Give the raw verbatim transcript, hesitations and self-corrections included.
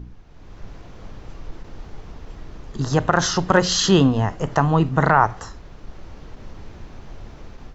Я прошу прощения, это мой брат.